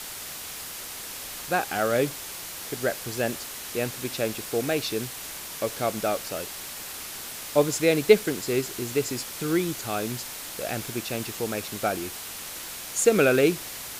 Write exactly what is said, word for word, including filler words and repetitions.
That arrow could represent the enthalpy change of formation of carbon dioxide. Obviously the only difference is, is this is three times the enthalpy change of formation value. Similarly,